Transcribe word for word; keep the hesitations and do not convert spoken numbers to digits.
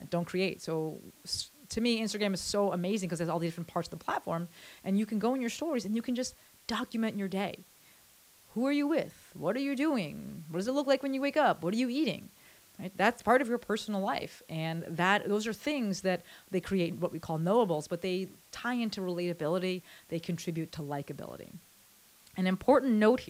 don't create. So to me, Instagram is so amazing because there's all the different parts of the platform, and you can go in your stories and you can just document your day. Who are you with? What are you doing? What does it look like when you wake up? What are you eating? Right? That's part of your personal life. And that those are things that they create what we call knowables, but they tie into relatability. They contribute to likability. An important note